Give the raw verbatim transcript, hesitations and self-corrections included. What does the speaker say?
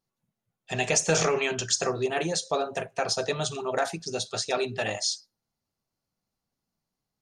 En aquestes reunions extraordinàries poden tractar-se temes monogràfics d'especial interès.